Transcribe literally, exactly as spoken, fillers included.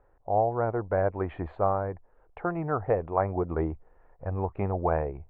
All rather badly, she sighed, turning her head languidly and looking away.